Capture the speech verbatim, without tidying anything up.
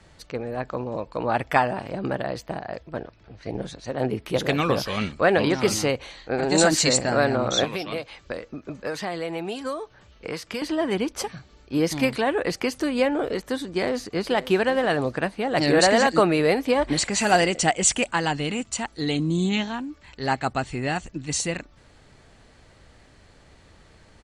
Es que me da como, como arcada llamar a esta... Bueno, en fin, no sé, serán de izquierda. Es que no pero, lo son. Bueno, no, yo qué no. sé. No, no sé, chista, bueno, no, en fin, eh, o sea, el enemigo es que es la derecha. Y es que, mm. claro, es que esto ya no, esto ya es, es la quiebra de la democracia, la quiebra es de la es, convivencia. No es que es a la derecha, es que a la derecha le niegan la capacidad de ser